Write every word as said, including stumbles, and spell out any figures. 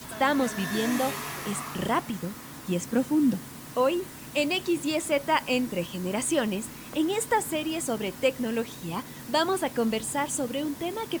estamos viviendo es rápido y es profundo. Hoy, en X Y Z Entre Generaciones, en esta serie sobre tecnología, vamos a conversar sobre un tema que